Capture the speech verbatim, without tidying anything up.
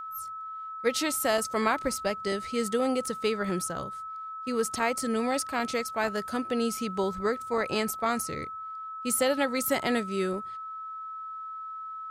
Richards says, from my perspective, he is doing it to favor himself. He was tied to numerous contracts by the companies he both worked for and sponsored. He said in a recent interview,